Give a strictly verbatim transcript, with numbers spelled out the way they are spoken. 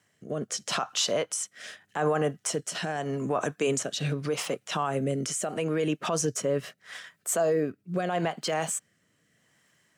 want to touch it. I wanted to turn what had been such a horrific time into something really positive. So when I met Jess,